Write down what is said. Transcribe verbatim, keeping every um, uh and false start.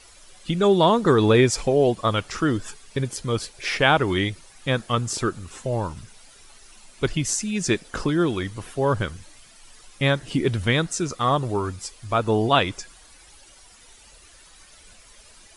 He no longer lays hold on a truth in its most shadowy and uncertain form, but he sees it clearly before him, and he advances onwards by the light